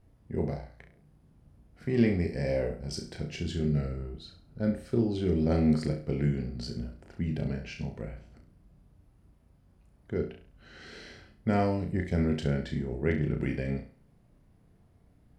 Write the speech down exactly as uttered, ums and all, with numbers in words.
your back, feeling the air as it touches your nose and fills your lungs like balloons in a three-dimensional breath. Good. Now you can return to your regular breathing.